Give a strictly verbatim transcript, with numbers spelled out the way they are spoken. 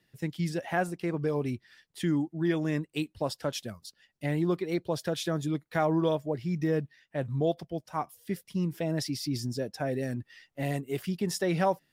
I think he's has the capability to reel in eight plus touchdowns. And you look at eight plus touchdowns, you look at Kyle Rudolph, what he did, had multiple top fifteen fantasy seasons at tight end. And if he can stay healthy,